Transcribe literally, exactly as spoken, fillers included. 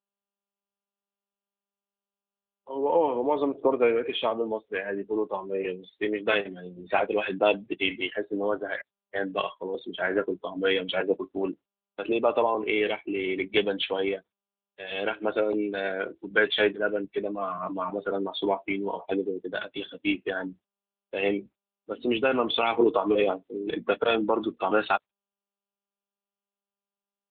هو اه هو معظم الفطار زي بقية الشعب المصري عادي، فول وطعمية، بس مش دايما يعني. ساعات الواحد بقى بت- بيحس إن هو زهقان بقى خلاص، مش عايز آكل طعمية، مش عايز آكل فول، فتلاقيه بقى طبعا إيه راح ل- للجبن شوية. آه، راح مثلا آه، كوباية شاي بلبن كده مع مع مثلا مع صباع فينو أو حاجة زي كده، أكل خفيف يعني. فاهم؟ بس مش دايما بصراحة فول وطعمية يعني. أنت فاهم برضو الطعمية ساعات.